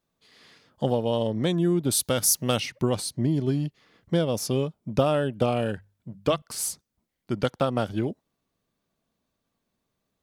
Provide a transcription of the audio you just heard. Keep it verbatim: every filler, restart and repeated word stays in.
On va avoir Menu de Super Smash Bros. Melee. Mais avant ça, Dire Dire Docks de Docteur Mario.